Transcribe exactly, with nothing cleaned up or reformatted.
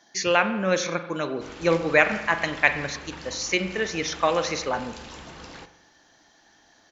L'islam no és reconegut i el govern ha tancat mesquites, centres i escoles islàmiques.